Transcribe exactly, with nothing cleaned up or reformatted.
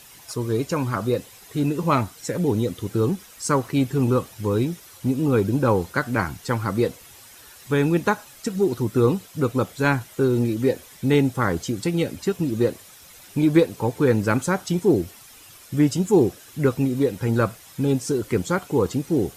Số ghế trong Hạ viện thì nữ hoàng sẽ bổ nhiệm thủ tướng sau khi thương lượng với những người đứng đầu các đảng trong Hạ viện. Về nguyên tắc, chức vụ thủ tướng được lập ra từ nghị viện nên phải chịu trách nhiệm trước nghị viện. Nghị viện có quyền giám sát chính phủ. Vì chính phủ được nghị viện thành lập nên sự kiểm soát của chính phủ